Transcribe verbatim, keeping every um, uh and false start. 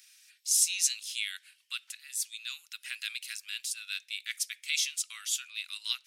season here, but as we know, the pandemic has meant that the expectations are certainly a lot